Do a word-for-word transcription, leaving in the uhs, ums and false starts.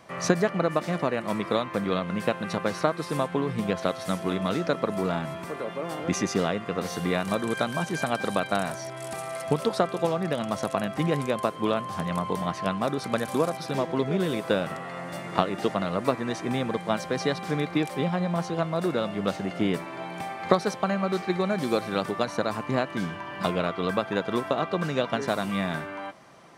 Sejak merebaknya varian Omikron, penjualan meningkat mencapai seratus lima puluh hingga seratus enam puluh lima liter per bulan. Di sisi lain, ketersediaan madu hutan masih sangat terbatas. Untuk satu koloni dengan masa panen tiga hingga empat bulan, hanya mampu menghasilkan madu sebanyak dua ratus lima puluh mililiter. Hal itu karena lebah jenis ini merupakan spesies primitif yang hanya menghasilkan madu dalam jumlah sedikit. Proses panen madu trigona juga harus dilakukan secara hati-hati, agar ratu lebah tidak terluka atau meninggalkan sarangnya.